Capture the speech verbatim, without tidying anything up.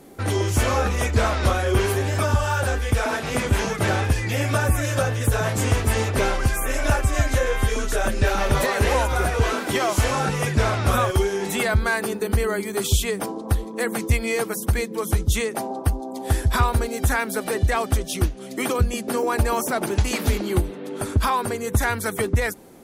In the mirror, you the shit. Everything you ever spit was legit. How many times have they doubted you? You don't need no one else, I believe in you. How many times have your death